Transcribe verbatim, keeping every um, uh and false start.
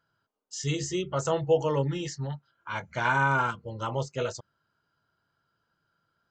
Sí, sí, pasa un poco lo mismo. Acá, pongamos que la